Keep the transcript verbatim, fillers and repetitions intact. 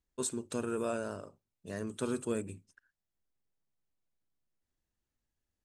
بص مضطر بقى، يعني مضطر تواجه.